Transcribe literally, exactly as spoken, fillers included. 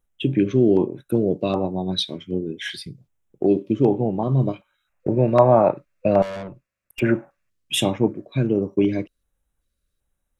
就比如说我跟我爸爸妈妈小时候的事情吧，我比如说我跟我妈妈吧，我跟我妈妈呃，就是小时候不快乐的回忆还